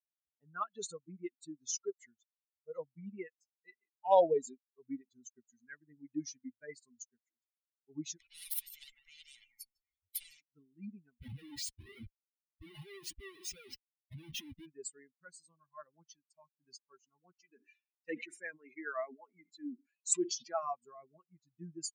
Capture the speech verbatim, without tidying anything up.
And not just obedient to the Scriptures, but obedient, always obedient to the Scriptures. And everything we do should be based on the Scriptures. But we should the leading of the Holy Spirit. The Holy Spirit says, I want you to do this, or He impresses on our heart, I want you to talk to this person, I want you to take your family here, or I want you to switch jobs, or I want you to do this